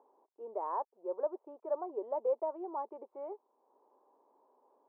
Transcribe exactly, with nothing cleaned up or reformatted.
இந்த ஆப் எவ்வளவு சீக்கிரமா எல்லா டேட்டாவையும் மாத்திடுச்சு.